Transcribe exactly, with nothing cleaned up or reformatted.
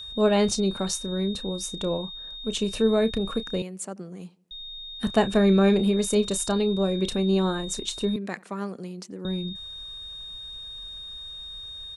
Lord Antony crossed the room towards the door, which he threw open quickly and suddenly. At that very moment he received a stunning blow between the eyes, which threw him back violently into the room.